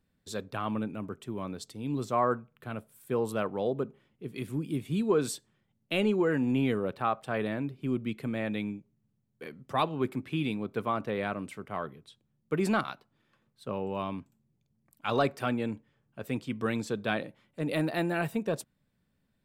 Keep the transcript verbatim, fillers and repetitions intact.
is a dominant number two on this team. Lazard kind of fills that role, but if if we, if he was anywhere near a top tight end, he would be commanding, probably competing with Davante Adams for targets. But he's not. So um, I like Tonyan. I think he brings a di- and and and I think that's